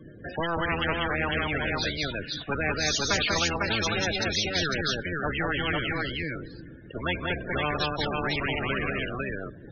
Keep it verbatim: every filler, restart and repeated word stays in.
Forwarding your units with that special enthusiastic spirit of your youth to make the gospel really live.